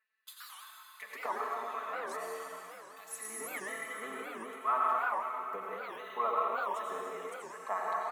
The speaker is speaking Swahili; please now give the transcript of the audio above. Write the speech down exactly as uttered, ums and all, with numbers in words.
Katika asilimia kula pamoja